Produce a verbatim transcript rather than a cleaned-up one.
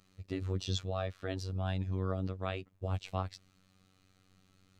which is why friends of mine who are on the right watch Fox.